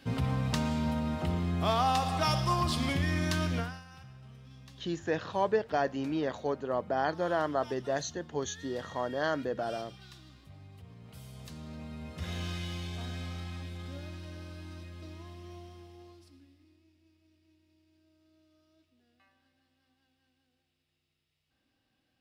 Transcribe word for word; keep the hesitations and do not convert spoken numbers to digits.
کیسه خواب قدیمی خود را بردارم و به دشت پشتی خانه ام ببرم.